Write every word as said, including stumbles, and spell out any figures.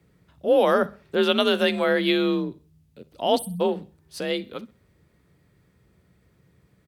Or there's another thing where you also say,